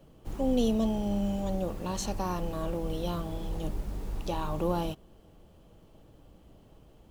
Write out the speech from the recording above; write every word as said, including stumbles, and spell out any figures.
พรุ่งนี้มันมันหยุดราชการนะรู้หรือยังหยุดยาวด้วย